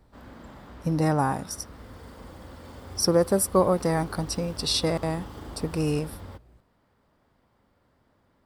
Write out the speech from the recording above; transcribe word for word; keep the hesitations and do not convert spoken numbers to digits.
in their lives. So let us go out there and continue to share, to give,